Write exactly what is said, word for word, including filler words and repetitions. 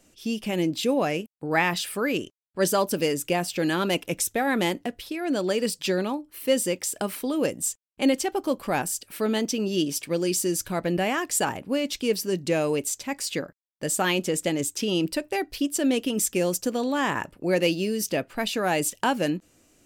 he can enjoy rash-free. Results of his gastronomic experiment appear in the latest journal, Physics of Fluids. In a typical crust, fermenting yeast releases carbon dioxide, which gives the dough its texture. The scientist and his team took their pizza-making skills to the lab, where they used a pressurized oven